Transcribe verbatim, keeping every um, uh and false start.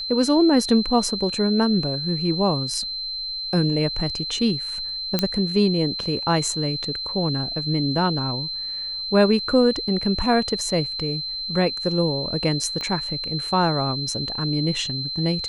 It was almost impossible to remember who he was, only a petty chief of a conveniently isolated corner of Mindanao, where we could, in comparative safety, break the law against the traffic in firearms and ammunition with the natives.